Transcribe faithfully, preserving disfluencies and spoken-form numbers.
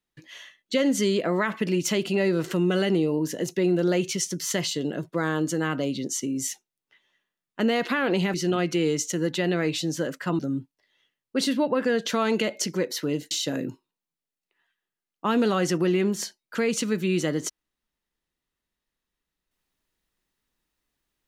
Gen Z are rapidly taking over from millennials as being the latest obsession of brands and ad agencies. And they apparently have some ideas to the generations that have come to them, which is what we're going to try and get to grips with this show. I'm Eliza Williams, Creative Reviews Editor.